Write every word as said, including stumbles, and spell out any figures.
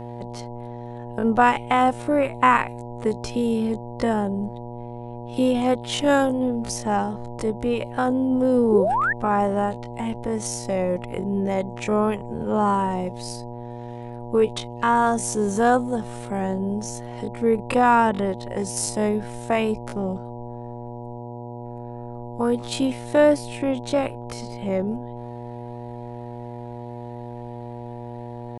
and by every act that he had done, he had shown himself to be unmoved by that episode in their joint lives, which Alice's other friends had regarded as so fatal. When she first rejected him,